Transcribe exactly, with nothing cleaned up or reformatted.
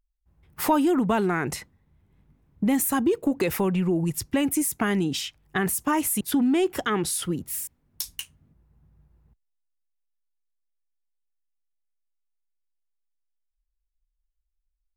For Yoruba land, dem sabi cook efo riro with plenty Spanish and spicy to make am sweet.